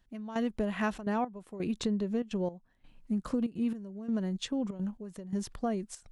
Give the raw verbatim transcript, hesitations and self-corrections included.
It might have been half an hour before each individual, including even the women and children, was in his plates.